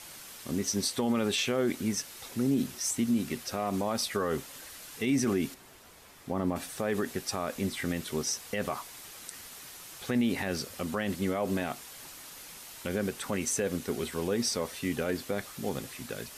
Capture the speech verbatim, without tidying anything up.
On this instalment of the show is Plini Sydney Guitar Maestro. Easily one of my favourite guitar instrumentalists ever. Plini has a brand new album out November twenty-seventh that was released, so a few days back, more than a few days